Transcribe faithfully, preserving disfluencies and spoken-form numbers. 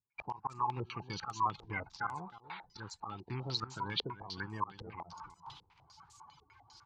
Formen una societat matriarcal i els parentils es defineixen per línia materna.